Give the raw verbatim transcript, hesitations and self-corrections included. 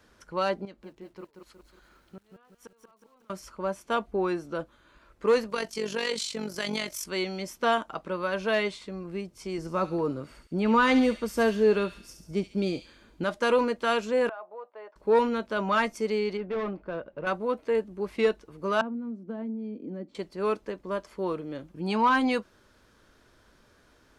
Сквадня по Петру. С хвоста поезда. Просьба отъезжающим занять свои места, а провожающим выйти из вагонов. Вниманию пассажиров с детьми. На втором этаже работает комната матери и ребенка. Работает буфет в главном здании и на четвертой платформе. Вниманию